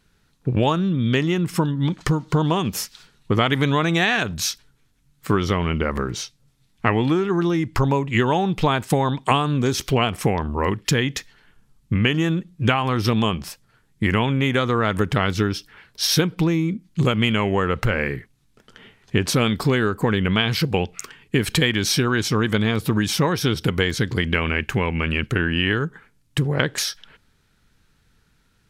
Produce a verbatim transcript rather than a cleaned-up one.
One million for, per, per month without even running ads for his own endeavors. I will literally promote your own platform on this platform, wrote Tate. Million dollars a month. You don't need other advertisers. Simply let me know where to pay. It's unclear, according to Mashable, if Tate is serious or even has the resources to basically donate twelve million dollars per year to X.